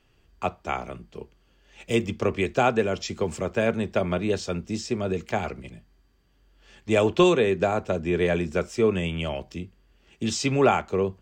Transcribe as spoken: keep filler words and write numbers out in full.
a Taranto. È di proprietà dell'Arciconfraternita Maria Santissima del Carmine. Di autore e data di realizzazione ignoti, il simulacro